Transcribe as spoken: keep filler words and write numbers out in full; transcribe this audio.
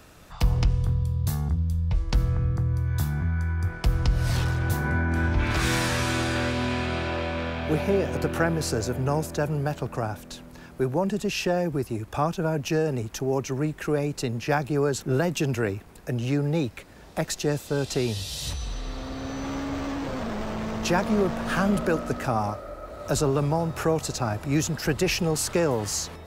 We're here at the premises of North Devon Metalcraft. We wanted to share with you part of our journey towards recreating Jaguar's legendary and unique X J thirteen. Jaguar hand-built the car as a Le Mans prototype using traditional skills